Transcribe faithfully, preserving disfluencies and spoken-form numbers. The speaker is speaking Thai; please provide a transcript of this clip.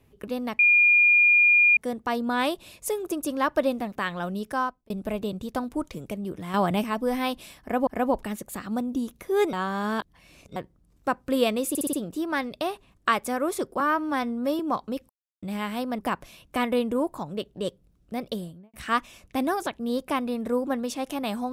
ประเด็นหนักเกินไปไหมซึ่งจริงๆแล้วประเด็นต่างๆเหล่านี้ก็เป็นประเด็นที่ต้องพูดถึงกันอยู่แล้วนะคะเพื่อให้ระบบระบบการศึกษามันดีขึ้นปรับเปลี่ยนในสิ่งที่มันเอ๊ะอาจจะรู้สึกว่ามันไม่เหมาะไม่นะคะให้มันกับการเรียนรู้ของเด็กๆนั่นเองนะคะแต่นอกจากนี้การเรียนรู้มันไม่ใช่แค่ในห้อง